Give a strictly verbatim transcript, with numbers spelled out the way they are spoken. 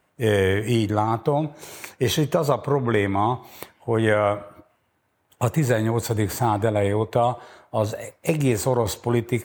így látom. És itt az a probléma, hogy a tizennyolcadik század eleje óta az egész orosz politika